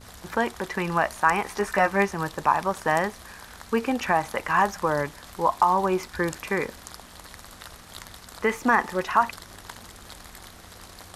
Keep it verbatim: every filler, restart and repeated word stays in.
conflict between what science discovers and what the Bible says, we can trust that God's Word will always prove true. This month, we're talking